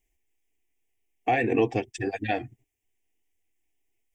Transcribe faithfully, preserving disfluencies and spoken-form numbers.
Aynen o tarz şeyler. Yani